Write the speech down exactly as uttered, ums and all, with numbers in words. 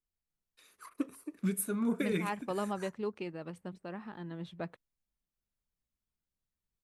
بتسموه مش ايه عارفة كده؟ والله ما بياكلوه كده، بس أنا بصراحة أنا مش باكله.